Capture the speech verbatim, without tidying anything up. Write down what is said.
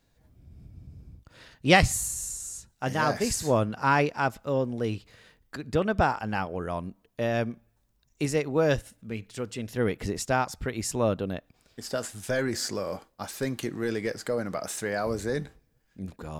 Yes. And yes. Now this one, I have only done about an hour on. Um, is it worth me trudging through it? Because it starts pretty slow, doesn't it? It starts very slow. I think it really gets going about three hours in. Oh, God.